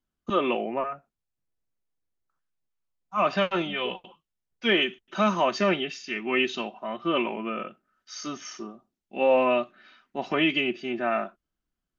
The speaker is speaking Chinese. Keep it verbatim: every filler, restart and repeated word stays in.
二楼吗？他好像有，对，他好像也写过一首黄鹤楼的诗词，我我回忆给你听一下。